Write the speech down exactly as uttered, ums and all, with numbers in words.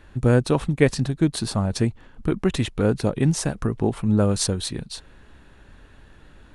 Birds often get into good society, but British birds are inseparable from low associates.